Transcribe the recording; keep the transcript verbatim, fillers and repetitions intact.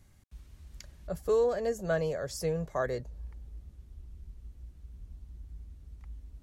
A fool and his money are soon parted.